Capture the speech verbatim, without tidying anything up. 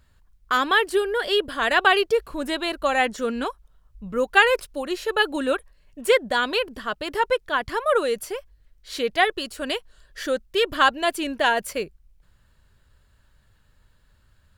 আমার জন্য এই ভাড়া বাড়িটি খুঁজে বের করার জন্য ব্রোকারেজ পরিষেবাগুলোর যে দামের ধাপে ধাপে কাঠামো রয়েছে সেটার পিছনে সত্যিই ভাবনাচিন্তা আছে।